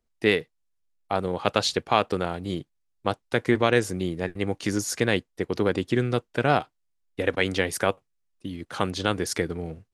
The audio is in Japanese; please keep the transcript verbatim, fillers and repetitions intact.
で、あの、果たしてパートナーに全くバレずに何も傷つけないってことができるんだったら、やればいいんじゃないですかっていう感じなんですけれども、